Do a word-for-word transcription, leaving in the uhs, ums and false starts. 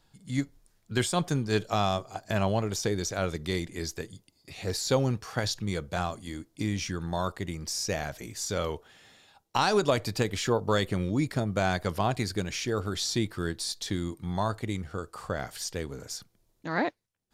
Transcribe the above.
You, there's something that, uh, and I wanted to say this out of the gate, is that has so impressed me about you is your marketing savvy. So I would like to take a short break, and when we come back, Avanti is going to share her secrets to marketing her craft. Stay with us. All right.